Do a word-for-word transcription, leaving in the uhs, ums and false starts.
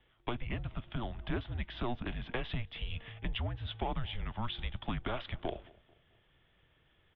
By the end of the film, Desmond excels at his S A T and joins his father's university to play basketball.